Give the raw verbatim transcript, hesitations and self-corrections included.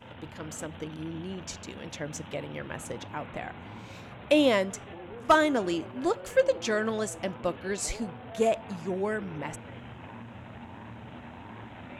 becomes something you need to do in terms of getting your message out there. And finally, look for the journalists and bookers who get your message.